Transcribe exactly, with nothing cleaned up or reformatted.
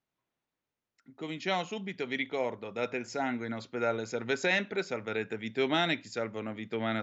Cominciamo subito, vi ricordo, date il sangue in ospedale serve sempre, salverete vite umane, chi salva una vita umana